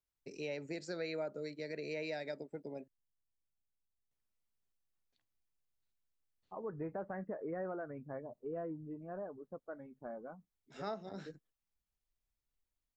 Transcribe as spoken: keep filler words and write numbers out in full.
AI फिर से वही बात हो गई कि अगर एआई आ गया तो फिर तुम्हारी। हाँ वो डेटा साइंस या एआई वाला नहीं खाएगा, एआई इंजीनियर है वो सबका नहीं खाएगा। जब हाँ हाँ। साइंटिस्ट